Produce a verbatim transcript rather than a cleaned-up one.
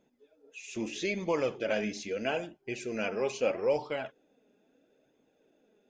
Su símbolo tradicional es una rosa roja.